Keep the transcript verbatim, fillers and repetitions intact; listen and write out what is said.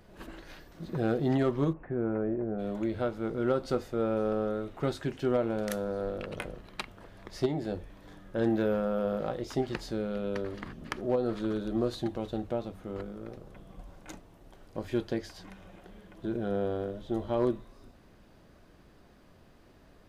Uh, in your book, uh, uh, we have a, a lot of uh, cross-cultural uh, things, and uh, I think it's uh, one of the, the most important part of uh, of your text. Uh, so how